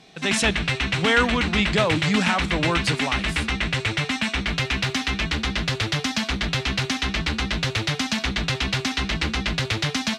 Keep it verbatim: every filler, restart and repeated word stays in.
They said, where would we go? You have the words of life.